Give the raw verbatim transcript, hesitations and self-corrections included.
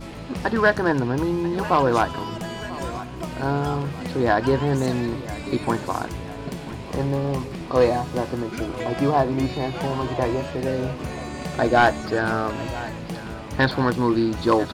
I do recommend them. I mean, you'll probably like them. Um, so yeah, I give him an eight point five. And then, oh yeah, I forgot to mention, I do have new Transformers I got yesterday. I got um, Transformers movie Jolt.